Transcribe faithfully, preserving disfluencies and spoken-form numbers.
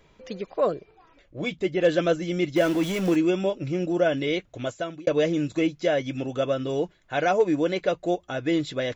igikoni. Witegereje amazi y'imiryango yimuriwemo nk'ingurane ku masambu yabo yahinzwe y'icyayi mu Rugabano, hari aho biboneka ko abenshi baya